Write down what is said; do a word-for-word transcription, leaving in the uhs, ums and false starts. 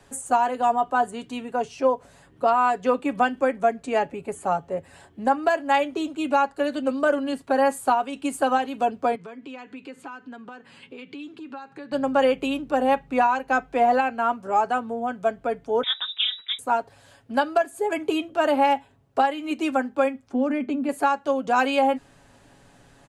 सारेगामापा जी TV का show का जो कि वन पॉइंट वन टीआरपी के साथ है। नंबर नाइनटीन की बात करें तो नंबर उन्नीस पर है सावी की सवारी वन पॉइंट वन टीआरपी के साथ। नंबर अठारह की बात करें तो नंबर अठारह पर है प्यार का पहला नाम Radha Mohan one point four के साथ। नंबर सत्रह पर है Parineeti one point four rating के साथ। तो जा रही है